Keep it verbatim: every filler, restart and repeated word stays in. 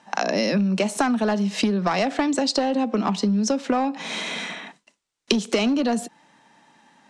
äh, gestern relativ viel Wireframes erstellt habe und auch den Userflow. Ich denke, dass